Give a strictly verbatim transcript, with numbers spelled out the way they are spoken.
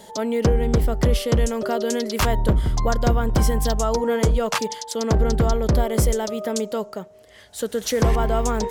Ogni errore mi fa crescere, non cado nel difetto. Guardo avanti senza paura negli occhi, sono pronto a lottare se la vita mi tocca. Sotto il cielo vado avanti.